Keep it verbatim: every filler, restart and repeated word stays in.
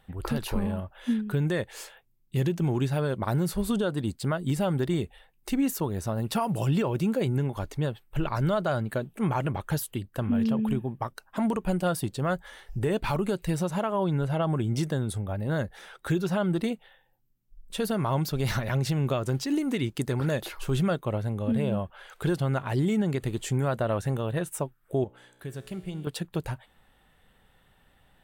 못할 그렇죠. 거예요. 음. 그런데 예를 들면 우리 사회에 많은 소수자들이 있지만 이 사람들이 티비 속에서 저 멀리 어딘가 있는 것 같으면 별로 안 와닿으니까 좀 말을 막 할 수도 있단 말이죠. 음. 그리고 막 함부로 판단할 수 있지만 내 바로 곁에서 살아가고 있는 사람으로 인지되는 순간에는 그래도 사람들이 최소한 마음속에 양심과 어떤 찔림들이 있기 때문에 그렇죠. 조심할 거라고 생각을 음. 해요. 그래서 저는 알리는 게 되게 중요하다라고 생각을 했었고 그래서 캠페인도 책도 다